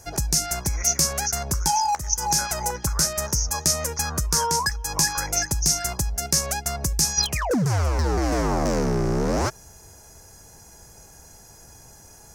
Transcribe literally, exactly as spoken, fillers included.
The issue with this conclusion is determining the correctness of the interrelated operations.